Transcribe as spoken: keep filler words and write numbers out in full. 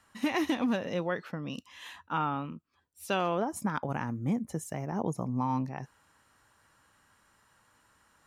but it worked for me. Um, so that's not what I meant to say. That was a long ass